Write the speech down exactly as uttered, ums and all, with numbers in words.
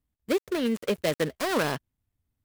This means if there's an error,